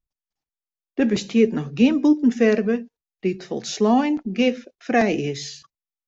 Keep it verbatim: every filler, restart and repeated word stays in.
Der bestiet noch gjin bûtenferve dy't folslein giffrij is.